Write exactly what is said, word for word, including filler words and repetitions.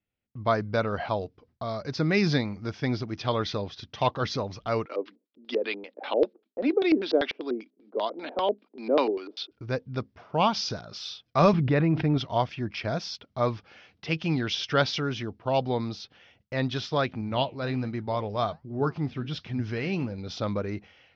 by better help. Uh, it's amazing the things that we tell ourselves to talk ourselves out of getting help. Anybody who's actually gotten help knows that the process of getting things off your chest, of taking your stressors, your problems, and just like not letting them be bottled up, working through just conveying them to somebody,